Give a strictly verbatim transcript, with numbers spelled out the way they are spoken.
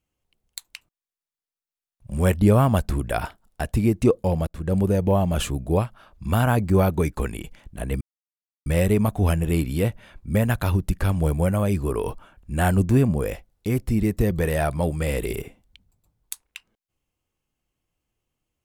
Mwendia wa matunda atigĩtio o matunda mũthemba wa macungwa ma rangi wa ngoikoni na nĩ merĩ makuhanĩrĩirie mena kahuti kamwe mwena wa igũrũ na nuthu ĩmwe ĩtirĩte mbere ya mau merĩ.